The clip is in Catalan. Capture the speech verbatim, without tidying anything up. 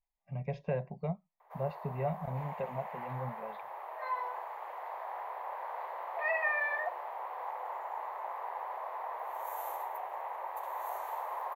En aquesta època va estudiar en un internat de llengua anglesa.